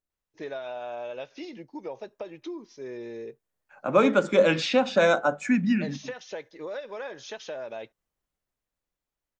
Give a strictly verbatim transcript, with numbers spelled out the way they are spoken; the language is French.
T'es la, la fille, du coup, mais en fait, pas du tout. C'est, Ah bah oui, parce qu'elle cherche à, à tuer Bill, elle du coup. cherche à, ouais, voilà, elle cherche à, bah,